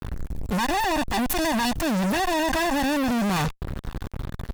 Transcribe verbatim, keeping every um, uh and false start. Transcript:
வெறும் ஒரு பென்சிலை வைத்து இவ்வளவு அழகாக வரைய முடியுமா?